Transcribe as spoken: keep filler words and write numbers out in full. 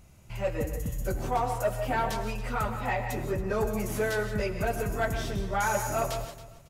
Heaven, the cross of Calvary compacted with no reserve, may resurrection rise up